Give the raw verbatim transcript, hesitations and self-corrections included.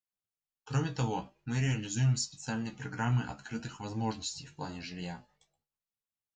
Кроме того, мы реализуем специальные программы открытых возможностей в плане жилья.